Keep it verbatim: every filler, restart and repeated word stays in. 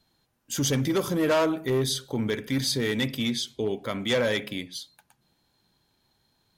Su sentido general es "convertirse en X" o "cambiar a X".